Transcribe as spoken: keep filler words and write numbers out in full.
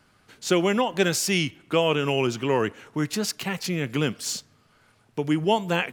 So we're not going to see God in all his glory. We're just catching a glimpse. But we want that